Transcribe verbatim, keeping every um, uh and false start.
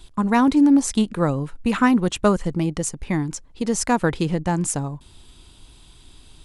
On rounding the mesquite grove, behind which both had made disappearance, he discovered he had done so.